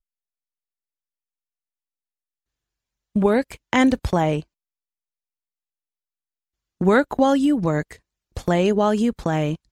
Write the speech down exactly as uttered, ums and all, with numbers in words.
Work and play. Work while you work, play while you play.